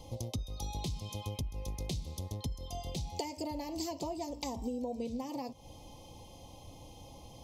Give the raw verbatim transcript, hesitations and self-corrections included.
แต่กระนั้นค่ะก็ยังแอบมีโมเมนต์น่ารัก